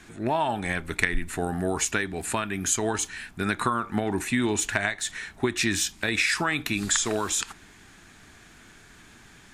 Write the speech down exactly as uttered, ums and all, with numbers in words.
long advocated for a more stable funding source than the current motor fuels tax, which is a shrinking source